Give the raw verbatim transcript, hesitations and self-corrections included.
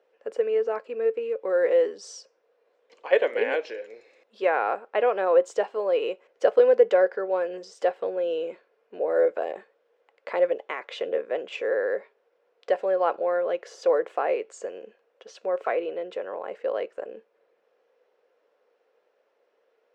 that's a Miyazaki movie, or is... I'd imagine. Yeah, I don't know. It's definitely, definitely one of the darker ones, definitely more of a, kind of an action adventure, definitely a lot more, like, sword fights, and just more fighting in general, I feel like, than...